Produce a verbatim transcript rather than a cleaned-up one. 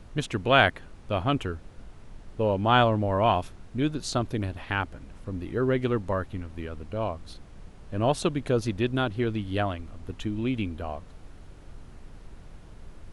Mister Black, the hunter, though a mile or more off, knew that something had happened from the irregular barking of the other dogs, and also because he did not hear the yelling of the two leading dogs.